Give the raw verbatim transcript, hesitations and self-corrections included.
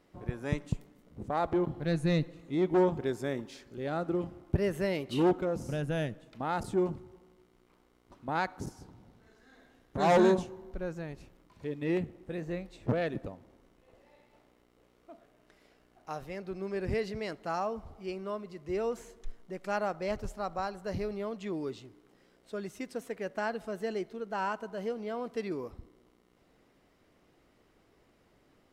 Presente. Fábio. Presente. Igor. Presente. Leandro. Presente. Lucas. Presente. Márcio. Max. Paulo. Presente. Renê. Presente. Wellington. Havendo número regimental e em nome de Deus, declaro abertos os trabalhos da reunião de hoje. Solicito ao secretário fazer a leitura da ata da reunião anterior.